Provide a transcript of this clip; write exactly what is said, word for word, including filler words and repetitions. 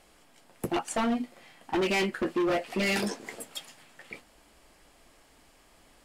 that side, and again could be wet glue.